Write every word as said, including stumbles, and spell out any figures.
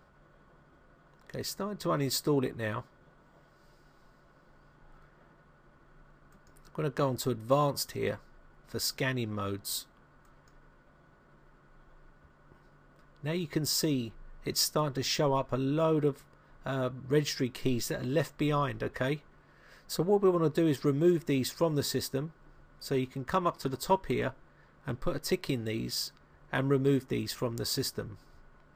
Okay, starting to uninstall it now. I'm going to go on to advanced here for scanning modes. Now you can see it's starting to show up a load of uh, registry keys that are left behind. Okay, so what we want to do is remove these from the system. So you can come up to the top here and put a tick in these and remove these from the system.